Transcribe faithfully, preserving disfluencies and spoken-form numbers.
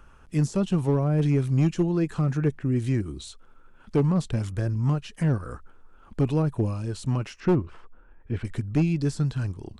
In such a variety of mutually contradictory views, there must have been much error, but likewise much truth, if it could be disentangled.